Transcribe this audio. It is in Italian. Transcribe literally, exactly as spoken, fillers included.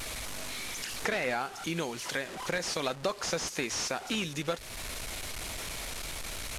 Crea, inoltre, presso la Doxa stessa il Dipartimento